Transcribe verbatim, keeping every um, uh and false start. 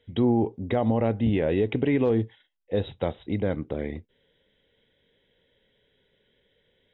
Du gamoradiaj ekbriloj estas identaj.